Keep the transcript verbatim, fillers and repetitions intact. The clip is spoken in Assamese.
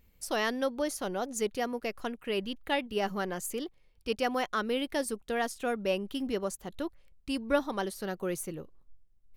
ছয়ান্নব্বৈ চনত যেতিয়া মোক এখন ক্ৰেডিট কাৰ্ড দিয়া হোৱা নাছিল তেতিয়া মই আমেৰিকা যুক্তৰাষ্ট্ৰৰ বেংকিং ব্যৱস্থাটোক তীব্ৰ সমালোচনা কৰিছিলোঁ।